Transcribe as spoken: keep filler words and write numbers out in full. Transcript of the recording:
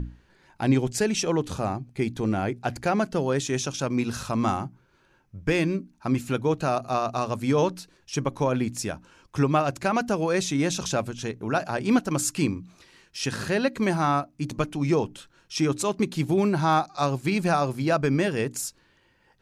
אני רוצה לשאול אותך, כעיתונאי, עד כמה אתה רואה שיש עכשיו מלחמה בין המפלגות הערביות שבקואליציה? כלומר, עד כמה אתה רואה שיש עכשיו, שאולי, האם אתה מסכים שחלק מההתבטאויות שיוצאות מכיוון הערבי והערבייה במרץ,